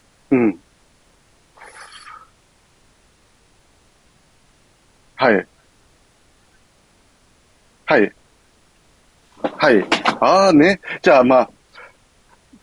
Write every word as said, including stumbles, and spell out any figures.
うん。はい。はい。はい。ああね。じゃあまあ、